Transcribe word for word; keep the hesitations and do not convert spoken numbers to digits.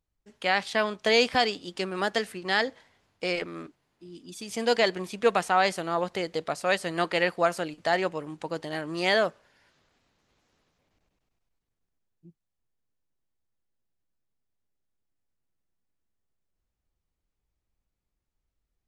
que haya un tryhard y, y que me mate al final. em, y, y sí, siento que al principio pasaba eso, ¿no? ¿A vos te, te pasó eso, en no querer jugar solitario por un poco tener miedo?